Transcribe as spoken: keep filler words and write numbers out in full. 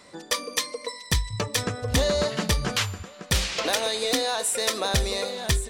Hey, nanga ye asema mie.